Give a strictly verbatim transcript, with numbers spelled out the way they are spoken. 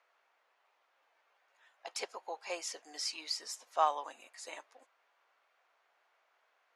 A typical case of misuse is the following example.